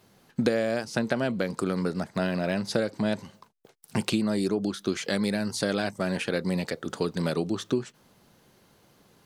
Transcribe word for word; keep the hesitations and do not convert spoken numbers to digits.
De szerintem ebben különböznek nagyon a rendszerek, mert a kínai robusztus E M I rendszer látványos eredményeket tud hozni, mert robusztus,